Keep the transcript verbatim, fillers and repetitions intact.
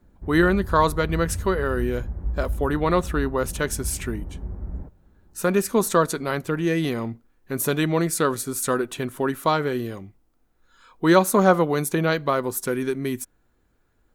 We are in the Carlsbad, New Mexico area at forty-one oh three West Texas Street. Sunday school starts at nine thirty a.m. and Sunday morning services start at ten forty-five a.m. We also have a Wednesday night Bible study that meets